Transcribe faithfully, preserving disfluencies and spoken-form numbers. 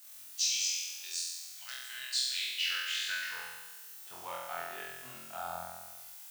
She is, my parents made church central to what I did. Mm. Uh,